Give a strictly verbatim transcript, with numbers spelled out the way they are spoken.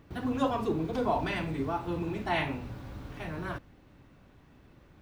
ถ้ามึงเลือกความสุขมึงก็ไปบอกแม่มึงดิว่าเออมึงไม่แต่งแค่นั้นน่ะ